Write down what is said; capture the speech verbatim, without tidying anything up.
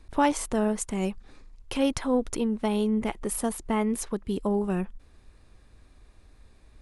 Twice Thursday, Kate hoped in vain that the suspense would be over.